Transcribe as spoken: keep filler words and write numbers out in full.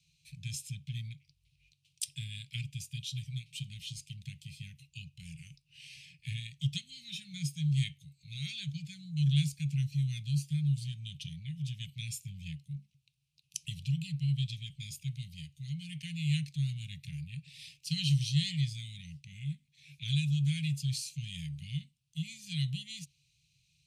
dyscyplin artystycznych, no przede wszystkim takich jak opera. I to było w osiemnastym wieku. No ale potem burleska trafiła do Stanów Zjednoczonych w dziewiętnastym wieku. I w drugiej połowie dziewiętnastego wieku Amerykanie, jak to Amerykanie, coś wzięli z Europy, ale dodali coś swojego i zrobili